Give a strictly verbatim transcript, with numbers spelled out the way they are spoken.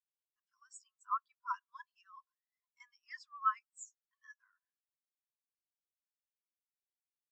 The Philistines occupied one hill, and the Israelites another.